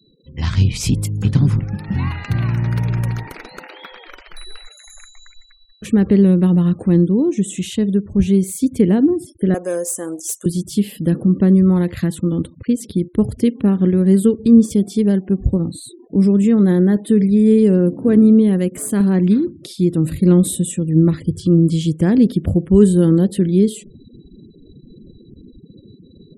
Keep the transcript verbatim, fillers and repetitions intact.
La réussite est en vous. Je m'appelle Barbara Coendo, je suis chef de projet Citélab. Citélab, c'est un dispositif d'accompagnement à la création d'entreprises qui est porté par le réseau Initiative Alpes-Provence. Aujourd'hui, on a un atelier euh, co-animé avec Sarah Lee, qui est en freelance sur du marketing digital et qui propose un atelier sur